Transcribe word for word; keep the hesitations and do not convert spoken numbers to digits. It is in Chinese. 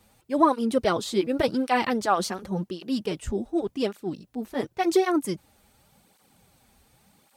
有网民就表示，原本应该按照相同比例给储户垫付一部分，但这样子